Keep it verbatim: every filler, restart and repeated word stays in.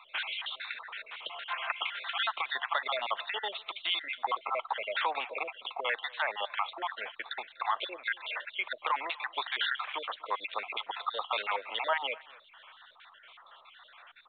Здравствуйте, программа «Второй студийный город Москвы». Нашел в интернете такое описание. Сложный институтский модель, в котором месте после шахтерского и центра остального внимания